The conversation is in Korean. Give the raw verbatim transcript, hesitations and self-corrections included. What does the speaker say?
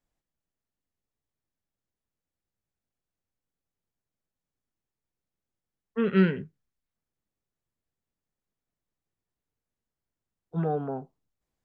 응, 응. 어머, 어머.